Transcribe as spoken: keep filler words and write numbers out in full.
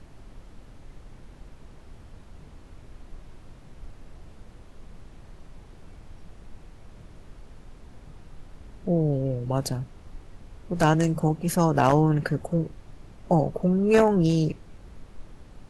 오, 맞아. 나는 거기서 나온 그 공, 어, 공룡이